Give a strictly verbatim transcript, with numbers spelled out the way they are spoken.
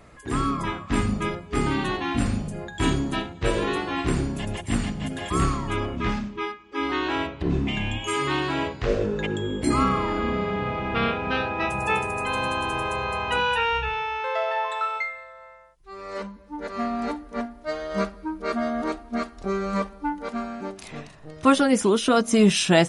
Poštovani slušalci,